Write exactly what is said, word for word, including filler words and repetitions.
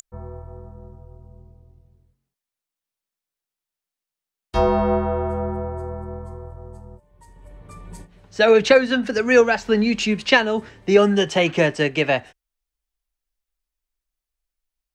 So we've chosen for the Real Wrestling YouTube channel, The Undertaker, to give a